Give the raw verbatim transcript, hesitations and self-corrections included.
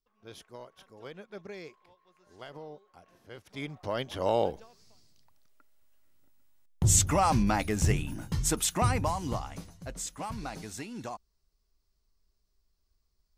The Scots go in at the break, level at fifteen points all. Scrum Magazine. Subscribe online at scrum magazine dot com.